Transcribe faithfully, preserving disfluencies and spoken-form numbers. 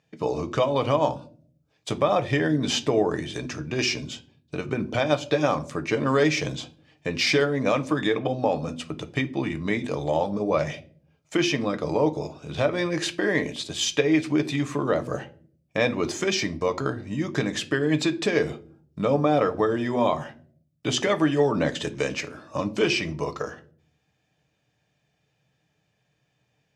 people who call it home. It's about hearing the stories and traditions that have been passed down for generations and sharing unforgettable moments with the people you meet along the way. Fishing like a local is having an experience that stays with you forever. And with Fishing Booker, you can experience it too, no matter where you are. Discover your next adventure on Fishing Booker.